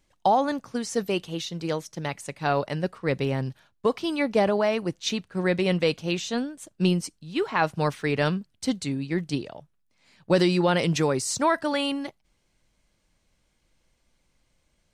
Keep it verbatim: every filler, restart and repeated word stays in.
All-inclusive vacation deals to Mexico and the Caribbean. Booking your getaway with Cheap Caribbean Vacations means you have more freedom to do your deal. Whether you want to enjoy snorkeling,